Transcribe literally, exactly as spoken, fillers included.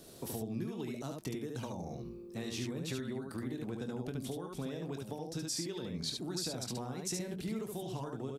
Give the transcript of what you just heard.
full newly updated home. As you enter, you're greeted with an open floor plan with vaulted ceilings, recessed lights, and beautiful hardwood